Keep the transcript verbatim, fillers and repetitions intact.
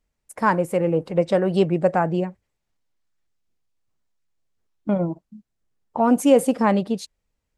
खाने से रिलेटेड है, चलो ये भी बता दिया। हम्म। कौन सी ऐसी खाने की चीज